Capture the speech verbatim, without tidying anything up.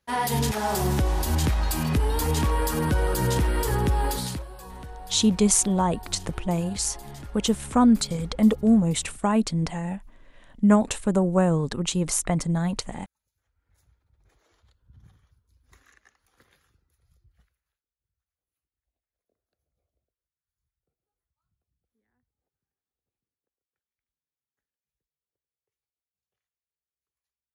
She disliked the place, which affronted and almost frightened her. Not for the world would she have spent a night there.